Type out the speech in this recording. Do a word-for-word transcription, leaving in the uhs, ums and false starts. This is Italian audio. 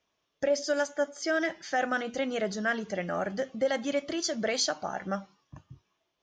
Presso la stazione fermano i treni regionali Trenord della direttrice Brescia-Parma.